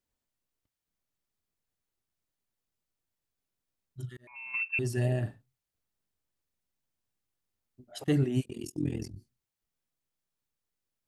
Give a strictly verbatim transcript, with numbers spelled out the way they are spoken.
Pois é, Master League, é isso mesmo.